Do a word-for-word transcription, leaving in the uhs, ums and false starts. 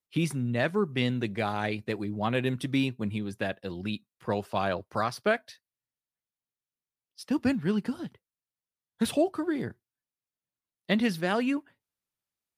He's never been the guy that we wanted him to be when he was that elite profile prospect. Still been really good his whole career. And his value